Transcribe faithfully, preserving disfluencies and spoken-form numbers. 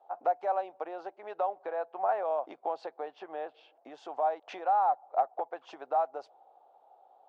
daquela empresa que me dá um crédito maior. E, consequentemente, isso vai tirar a competitividade das